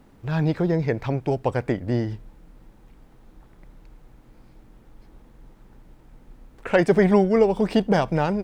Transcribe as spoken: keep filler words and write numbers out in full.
หน้านี้เขายังเห็นทำตัวปกติดีใครจะไปรู้ล่ะว่าเขาคิดแบบนั้น